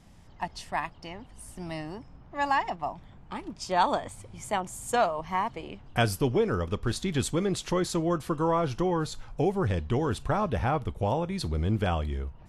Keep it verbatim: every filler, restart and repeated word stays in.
Attractive, smooth, reliable. I'm jealous. You sound so happy. As the winner of the prestigious Women's Choice Award for Garage Doors, Overhead Door is proud to have the qualities women value.